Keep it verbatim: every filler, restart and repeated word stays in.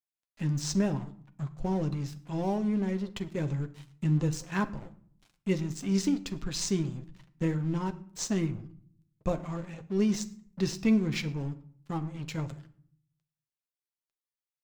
and smell are qualities all united together in this apple. It is easy to perceive they are not the same, but are at least distinguishable from each other.